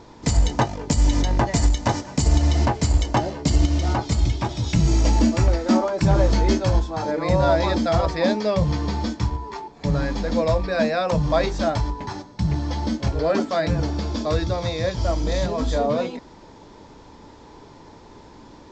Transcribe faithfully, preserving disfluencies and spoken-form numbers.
Cremita ahí que están haciendo con la gente de Colombia allá, los paisas, Wolfine, saludito a Miguel también, joseador.